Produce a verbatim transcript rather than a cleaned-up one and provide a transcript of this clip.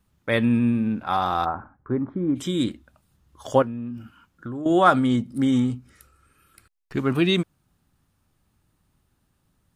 เป็นพื้นที่ที่คนรู้ว่ามีมีคือเป็นพื้นที่